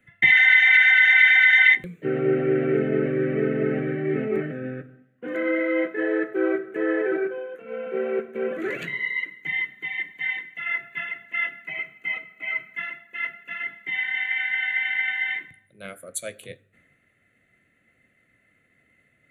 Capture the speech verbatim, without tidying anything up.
Now if I take it